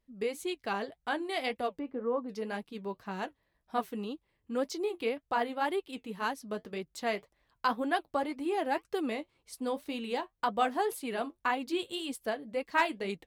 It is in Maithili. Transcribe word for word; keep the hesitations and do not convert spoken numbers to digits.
बेसीकाल अन्य एटोपिक रोग जेनाकि बोखार, हँफनी, नोचनी के पारिवारिक इतिहास बतबैत छथि आ हुनक परिधीय रक्तमे इसिनोफिलिया आ बढ़ल सीरम आईजीई स्तर देखाइ दैत।